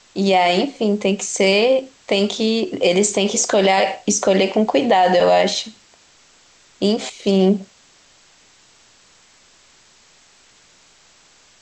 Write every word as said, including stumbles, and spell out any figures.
E aí, enfim, tem que ser, tem que, eles têm que escolher, escolher com cuidado, eu acho. Enfim,